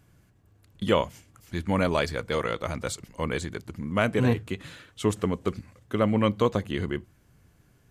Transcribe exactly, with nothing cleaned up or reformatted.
Joo, siis monenlaisia teorioitahan tässä on esitetty. Mä en tiedä, mm. Heikki, susta, mutta kyllä mun on totakin hyvin